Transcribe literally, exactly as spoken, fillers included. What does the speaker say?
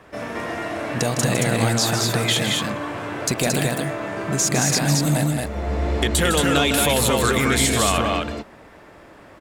Delta, Delta Airlines, Airlines Foundation. Foundation. Together, Together, the sky's, the sky's no limit. limit. Eternal, Eternal night, night falls over Innistrad.